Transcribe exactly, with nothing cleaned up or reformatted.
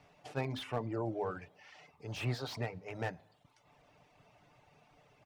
things from your word. In Jesus' name, amen.